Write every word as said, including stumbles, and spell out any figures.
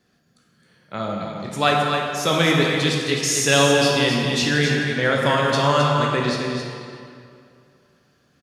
Um, it's like, like somebody that just excels in cheering marathoners on, like they just